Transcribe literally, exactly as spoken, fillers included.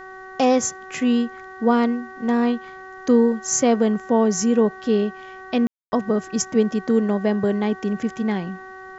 S three one nine two seven four zero K and date of birth is twenty two November nineteen fifty nine.